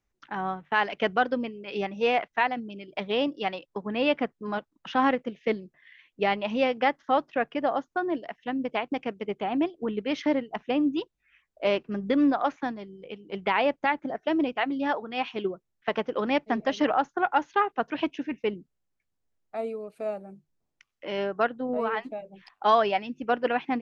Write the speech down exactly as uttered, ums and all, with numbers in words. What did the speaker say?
اه فعلا كانت برضو من، يعني هي فعلا من الاغاني، يعني اغنيه كانت م- شهرت الفيلم. يعني هي جت فتره كده اصلا الافلام بتاعتنا كانت بتتعمل، واللي بيشهر الافلام دي آه، من ضمن اصلا ال- ال- الدعايه بتاعت الافلام ان يتعمل ليها اغنيه حلوه، فكانت الاغنيه ايوه ايوه. بتنتشر اسرع اسرع فتروحي تشوفي الفيلم. ايوه فعلا. آه، برضو ايوه عن فعلا. اه يعني انت برضو لو احنا